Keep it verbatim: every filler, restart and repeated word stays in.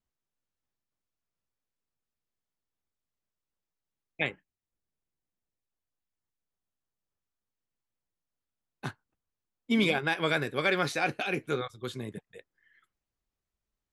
はい。あ、意味がない、わかんないと。わかりました。あり、ありがとうございます。ご指南いただいて。